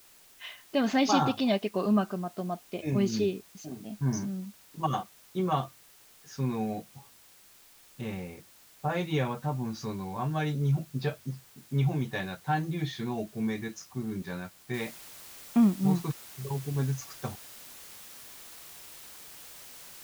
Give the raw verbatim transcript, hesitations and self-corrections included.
でも最終まあ、的には結構うまくまとまって美味しうんいですよね。うん。うん。うん。まあ、今、その、えーパエリアは多分その、あんまり日本、じゃ、日本みたいな単粒種のお米で作るんじゃなくて、うんうん。もう少し違うお米で作った方